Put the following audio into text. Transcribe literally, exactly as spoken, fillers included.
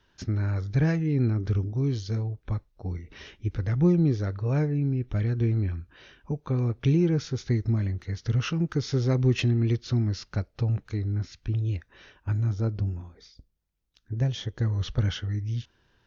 на здравие, на другой за упокой. И под обоими заглавиями по ряду имен. Около клироса стоит маленькая старушонка с озабоченным лицом и с котомкой на спине. Она задумалась. Дальше кого, спрашивает Дичь?